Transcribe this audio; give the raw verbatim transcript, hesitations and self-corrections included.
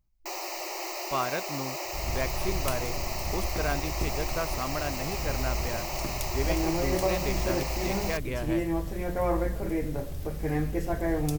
ਭਾਰਤ ਨੂੰ ਵੈਕਸੀਨ ਬਾਰੇ ਉਸ ਤਰ੍ਹਾਂ ਦੀ ਝਿਝਕ ਦਾ ਸਾਹਮਣਾ ਨਹੀਂ ਕਰਨਾ ਪਿਆ ਜਿਵੇਂ ਕਿ ਦੂਸਰੇ ਦੇਸ਼ਾਂ ਵਿੱਚ ਦੇਖਿਆ ਗਿਆ ਹੈ।